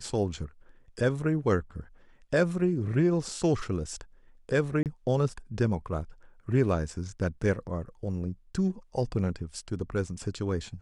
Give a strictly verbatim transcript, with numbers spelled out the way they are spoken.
soldier, every worker, every real socialist, every honest Democrat realizes that there are only two alternatives to the present situation.